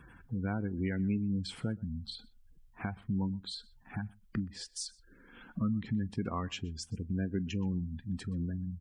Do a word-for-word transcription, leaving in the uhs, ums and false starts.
Without it we are meaningless fragments, half monks, half beasts, unconnected arches that have never joined into a lane.